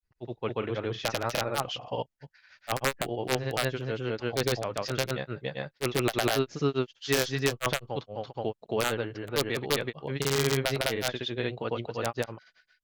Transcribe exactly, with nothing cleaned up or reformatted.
如果我留留下两下的时候，然后我我现在就是就是这个小小千年里面，就来自世界世界上不同国国外的人特别特别多，因为毕竟也是这个英国国家嘛。